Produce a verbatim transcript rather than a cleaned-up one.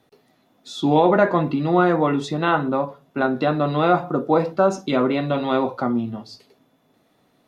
Su obra continúa evolucionando, planteando nuevas propuestas y abriendo nuevos caminos.